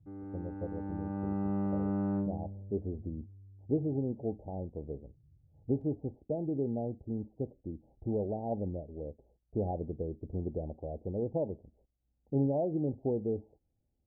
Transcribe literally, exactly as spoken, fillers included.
and the Federal Communications Code. Now, this is the this is an equal time provision. This was suspended in nineteen sixty to allow the networks to have a debate between the Democrats and the Republicans. And the argument for this